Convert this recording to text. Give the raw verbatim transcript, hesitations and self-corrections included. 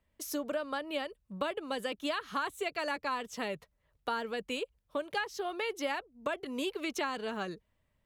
सुब्रमण्यन बड्ड मजकिया हास्य कलाकार छथि। पार्वती, हुनका शोमे जायब बड्ड नीक विचार रहल।